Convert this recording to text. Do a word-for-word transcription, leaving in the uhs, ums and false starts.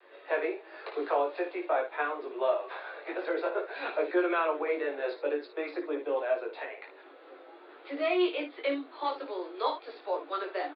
heavy. We call it fifty-five pounds of love, because there's a, a good amount of weight in this, but it's basically built as a tank. Today, it's impossible not to spot one of them.